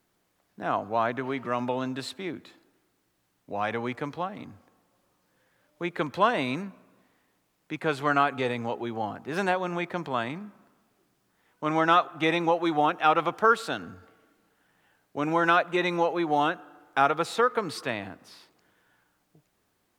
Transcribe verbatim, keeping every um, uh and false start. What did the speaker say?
Now, why do we grumble and dispute? Why do we complain? We complain because we're not getting what we want. Isn't that when we complain? When we're not getting what we want out of a person. When we're not getting what we want out of a circumstance.